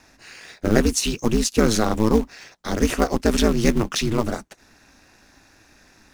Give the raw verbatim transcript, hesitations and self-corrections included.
Levicí odjistil závoru a rychle otevřel jedno křídlo vrat.